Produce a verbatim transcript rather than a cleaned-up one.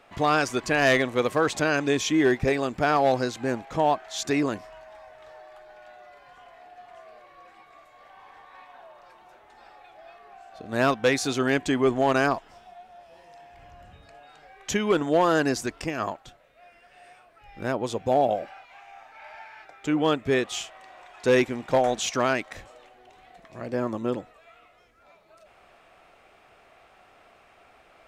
Applies the tag, and for the first time this year, Kaylin Powell has been caught stealing. So now the bases are empty with one out. Two and one is the count. That was a ball. two one pitch taken, called strike right down the middle.